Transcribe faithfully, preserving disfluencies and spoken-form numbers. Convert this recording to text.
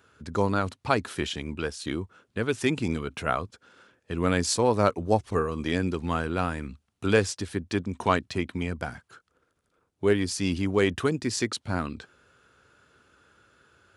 I'd gone out pike fishing, bless you, never thinking of a trout, and when I saw that whopper on the end of my line, blessed if it didn't quite take me aback. Well, you see, he weighed twenty-six pound.